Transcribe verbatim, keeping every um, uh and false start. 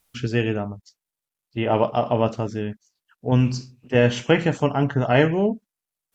Serie damals. Die Ava- A- Avatar-Serie. Und der Sprecher von Uncle Iroh